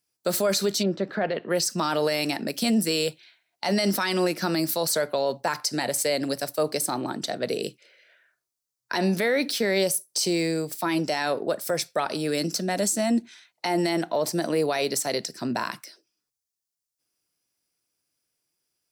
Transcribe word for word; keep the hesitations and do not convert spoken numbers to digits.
before switching to credit risk modeling at McKinsey, and then finally coming full circle back to medicine with a focus on longevity. I'm very curious to find out what first brought you into medicine and then ultimately why you decided to come back.